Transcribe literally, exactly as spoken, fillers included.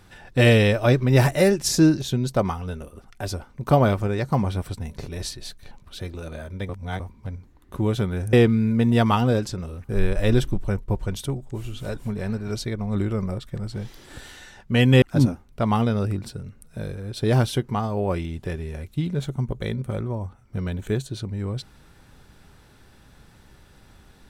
Øh, og, men jeg har altid syntes, der manglede noget. Altså, nu kommer jeg fra det. Jeg kommer så fra sådan en klassisk projektleder af verden. Den gang, men kurserne. Øh, men jeg manglede altid noget. Øh, alle skulle pr- på Prins to-kursus og alt muligt andet. Det er der sikkert nogle af lytterne, der også kender til. Men øh, altså, der manglede noget hele tiden. Øh, så jeg har søgt meget over i, da det er agile, så kom på banen for alvor med manifestet, som I jo også